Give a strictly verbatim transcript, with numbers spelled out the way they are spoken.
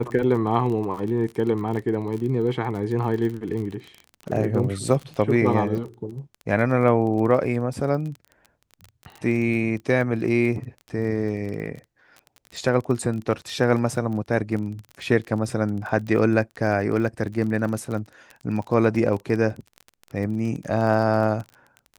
اتكلم معاهم وهم قايلين نتكلم معانا كده، هم قايلين يا باشا احنا عايزين هاي ليفل انجلش، ما ايوه تقولهمش بالظبط طبيعي شكرا على يعني. ذوقكم. يعني انا لو رأيي مثلا ت- تعمل ايه ت... تشتغل كول سنتر، تشتغل مثلا مترجم في شركة، مثلا حد يقول لك يقول لك ترجم لنا مثلا المقالة دي او كده، فاهمني؟ آه